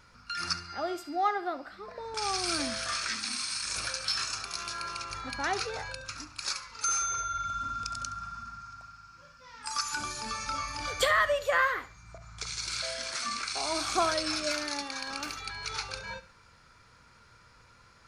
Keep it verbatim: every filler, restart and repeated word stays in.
At least one of them. Come on. If I get... Tabby Cat! Oh, yeah.